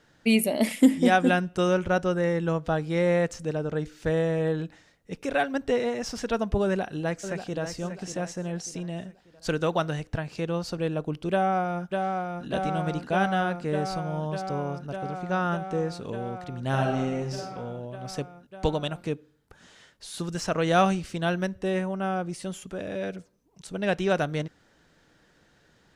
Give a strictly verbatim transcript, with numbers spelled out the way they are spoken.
Pizza. Y hablan todo el rato de los baguettes, de la Torre Eiffel. Es que realmente eso se trata un poco de la, la exageración que se hace en el cine, sobre todo cuando es extranjero, sobre la cultura latinoamericana, que somos todos narcotraficantes o criminales o no sé, poco menos que subdesarrollados, y finalmente es una visión súper súper negativa también.